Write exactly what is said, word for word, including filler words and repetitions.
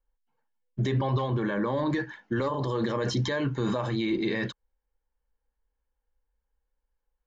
Dépendant de la langue, l'ordre grammatical peut varier et être